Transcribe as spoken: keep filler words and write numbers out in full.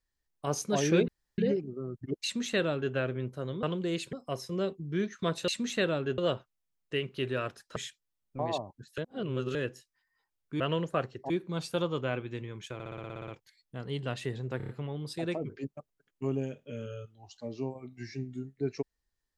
Aslında şöyle Ayırabiliyoruz, evet. değişmiş herhalde derbinin tanımı. Tanım değişmiş. Aslında büyük maçlar değişmiş herhalde da denk geliyor artık. Aa, Beşiktaş'ta mıdır? Evet. Ben onu fark ettim. Büyük maçlara da derbi deniyormuş artık. Yani illa şehrin takımı olması ha, gerekmiyor. tabii bir böyle e, nostalji olarak düşündüğümde çok